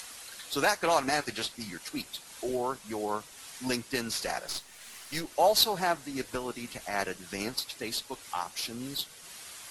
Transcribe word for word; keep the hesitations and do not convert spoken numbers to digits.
So that could automatically just be your tweet or your LinkedIn status. You also have the ability to add advanced Facebook options